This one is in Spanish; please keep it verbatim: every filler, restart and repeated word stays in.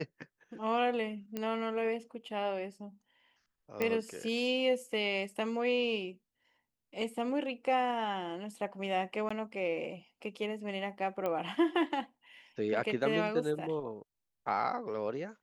Órale, no, no lo había escuchado eso. Pero Ok. sí, este, está muy, está muy rica nuestra comida. Qué bueno que, que quieres venir acá a probar. Sí, Porque aquí te va también a gustar. tenemos. Ah, Gloria.